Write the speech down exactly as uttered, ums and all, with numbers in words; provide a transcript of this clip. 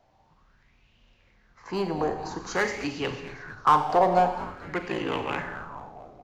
фильмы с участием антона ботырева